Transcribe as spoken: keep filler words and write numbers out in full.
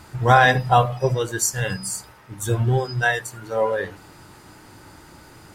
Right up over the sands the moon lightens our way.